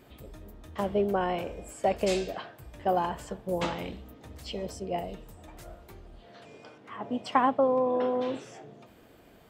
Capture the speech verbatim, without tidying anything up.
Having my second glass of wine. Cheers, you guys. Happy travels!